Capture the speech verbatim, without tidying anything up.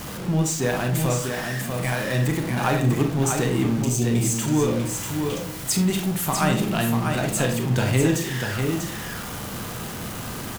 Rhythmus, der einfach, der einfach ja, er entwickelt einen eigenen Rhythmus, der eben diese Mixtur ziemlich gut vereint und einen gleichzeitig unterhält.